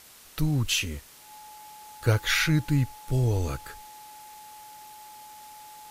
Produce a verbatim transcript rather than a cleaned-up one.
тучи, как шитый полог.